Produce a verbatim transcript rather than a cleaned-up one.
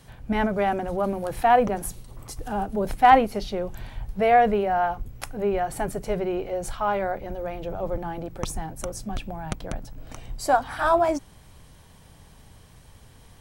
mammogram in a woman with fatty dense uh, with fatty tissue, there the uh, the uh, sensitivity is higher in the range of over ninety percent. So it's much more accurate. So how is